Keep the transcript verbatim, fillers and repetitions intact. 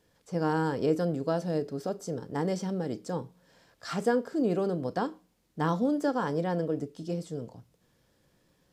제가 예전 육아서에도 썼지만 나넷이 한 말 있죠. 가장 큰 위로는 뭐다? 나 혼자가 아니라는 걸 느끼게 해주는 것.